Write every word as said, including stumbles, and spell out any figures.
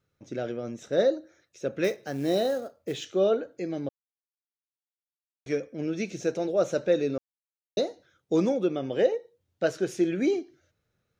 quand il est arrivé en Israël, qui s'appelait Aner, Eshkol et Mamré. On nous dit que cet endroit s'appelle Enomé au nom de Mamré, parce que c'est lui